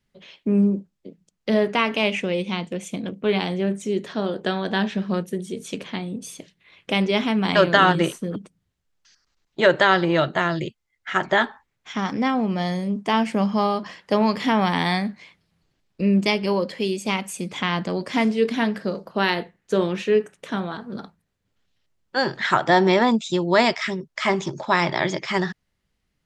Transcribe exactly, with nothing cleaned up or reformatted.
你呃大概说一下就行了，不然就剧透了。等我到时候自己去看一下，感觉还蛮有有道理，意思的。有道理，有道理。好的，好，那我们到时候等我看完，你再给我推一下其他的。我看剧看可快，总是看完了。嗯，好的，没问题。我也看看挺快的，而且看的。